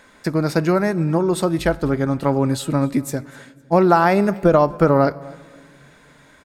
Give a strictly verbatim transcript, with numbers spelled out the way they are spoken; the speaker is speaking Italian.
seconda stagione, non lo so di certo perché non trovo nessuna notizia online, però per ora